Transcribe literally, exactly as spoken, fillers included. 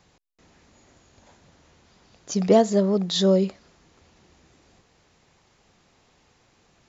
тебя зовут джой